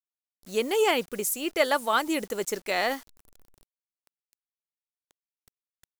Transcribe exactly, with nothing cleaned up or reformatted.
என்னையா இப்படி சீட்டெல்லாம் வாந்தி எடுத்து வச்சிருக்க?